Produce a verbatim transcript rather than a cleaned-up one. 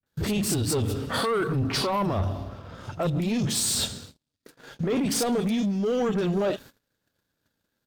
pieces of hurt and trauma, abuse. Maybe some of you more than what